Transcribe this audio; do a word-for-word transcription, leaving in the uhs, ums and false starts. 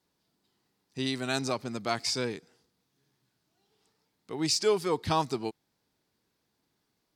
He even ends up in the back seat. But we still feel comfortable.